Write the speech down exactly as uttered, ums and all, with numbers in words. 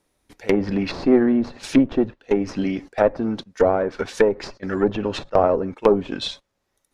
Paisley series featured Paisley patterned drive effects in original style enclosures.